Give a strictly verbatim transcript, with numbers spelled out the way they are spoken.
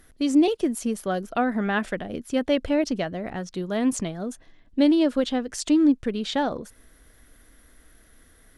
These naked sea slugs are hermaphrodites, yet they pair together, as do land snails, many of which have extremely pretty shells.